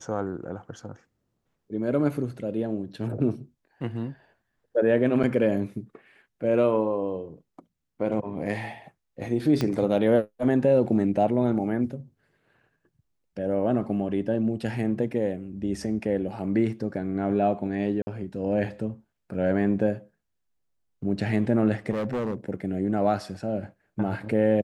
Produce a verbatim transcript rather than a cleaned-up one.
eso al- a las personas. Primero me frustraría mucho. Ujú. Frustraría que no me crean. Pero, pero es, es difícil. Trataría obviamente de documentarlo en el momento. Pero bueno, como ahorita hay mucha gente que dicen que los han visto, que han hablado con ellos y todo esto, probablemente mucha gente no les cree por, porque no hay una base, ¿sabes? Más Ajá. que